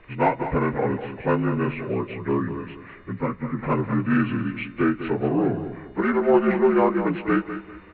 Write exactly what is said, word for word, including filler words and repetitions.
is not dependent on its cleanliness or its dirtiness. In fact, you can kind of view these as each states of a room. But even more, these really aren't even states.